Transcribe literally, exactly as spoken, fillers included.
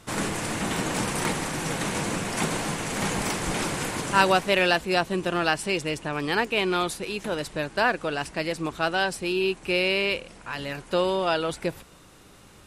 Aguacero en la ciudad en torno a las seis de esta mañana que nos hizo despertar con las calles mojadas y que alertó a los que